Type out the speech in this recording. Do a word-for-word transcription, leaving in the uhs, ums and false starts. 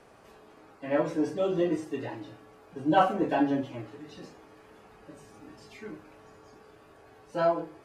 And I always say there's no limits to the dungeon. There's nothing the dungeon can't do. It's just, it's, it's true. So